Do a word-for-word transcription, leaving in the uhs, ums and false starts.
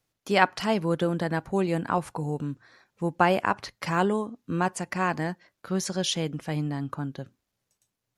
Die Abtei wurde unter Napoleon aufgehoben, wobei Abt Carlo Mazzacane größere Schäden verhindern konnte.